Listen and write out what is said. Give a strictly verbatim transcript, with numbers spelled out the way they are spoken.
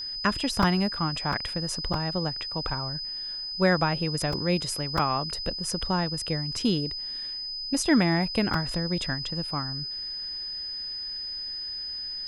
After signing a contract for the supply of electrical power, whereby he was outrageously robbed, but the supply was guaranteed, Mister Merrick and Arthur returned to the farm.